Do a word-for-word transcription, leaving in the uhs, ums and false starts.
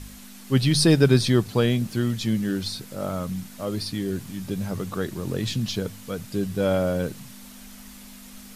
Would you say that as you were playing through juniors, um, obviously you're, you didn't have a great relationship, but did uh,